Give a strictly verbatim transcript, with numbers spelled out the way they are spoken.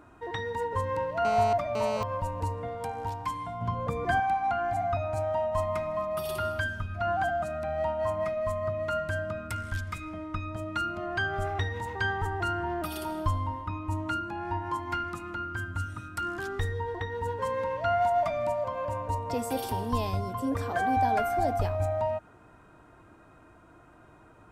这些平面已经考虑到了侧角。